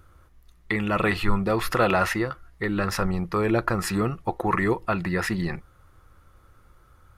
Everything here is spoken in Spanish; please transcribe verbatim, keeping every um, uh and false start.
En la región de Australasia, el lanzamiento de la canción ocurrió al día siguiente.